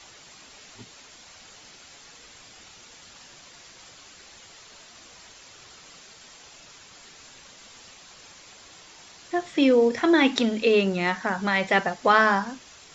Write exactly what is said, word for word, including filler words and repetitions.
ถ้าฟิลถ้ามายกินเองเนี้ยค่ะมายจะแบบว่า